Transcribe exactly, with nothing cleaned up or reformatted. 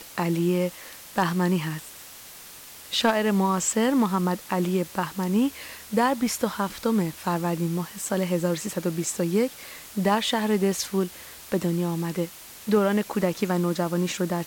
علی بهمنی هست. شاعر معاصر محمد علی بهمنی در بیست و هفتم فروردین ماه سال هزار و سیصد و بیست و یک در شهر دسفول به دنیا آمده. دوران کودکی و نوجوانیش رو در